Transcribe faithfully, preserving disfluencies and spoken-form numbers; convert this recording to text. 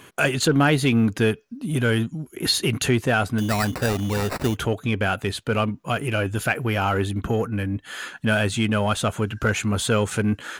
It's amazing that, you know, in two thousand nineteen we're still talking about this, but I'm, I, you know, the fact we are is important. And, you know, as you know, I suffer with depression myself, and